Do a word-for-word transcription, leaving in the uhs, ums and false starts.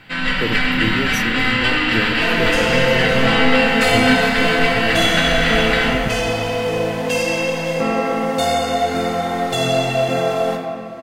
Pero escribió asimismo biografías.